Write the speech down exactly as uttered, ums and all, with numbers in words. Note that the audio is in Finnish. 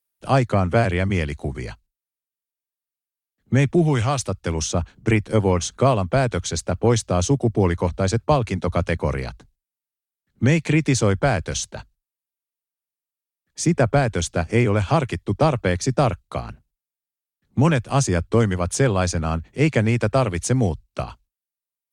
aikaan vääriä mielikuvia. May puhui haastattelussa Brit Awards-gaalan päätöksestä poistaa sukupuolikohtaiset palkintokategoriat. May kritisoi päätöstä. Sitä päätöstä ei ole harkittu tarpeeksi tarkkaan. Monet asiat toimivat sellaisenaan, eikä niitä tarvitse muuttaa.